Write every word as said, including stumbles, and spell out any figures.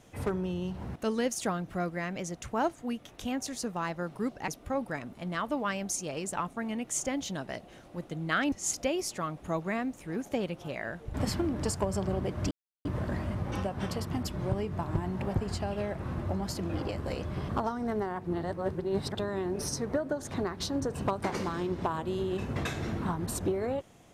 for me. The Livestrong program is a twelve-week cancer survivor group X program, and now the Y M C A is offering an extension of it with the nine Stay Strong program through ThedaCare. This one just goes a little bit deeper. The participants really bond with each other almost immediately. Allowing them that opportunity to build those connections. It's about that mind, body, um, spirit.